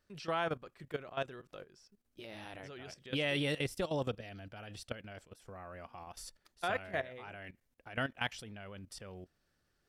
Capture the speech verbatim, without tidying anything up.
driver, but could go to either of those. Yeah, I don't know. Yeah, yeah, it's still Oliver Bearman, but I just don't know if it was Ferrari or Haas. So okay. I don't, I don't actually know until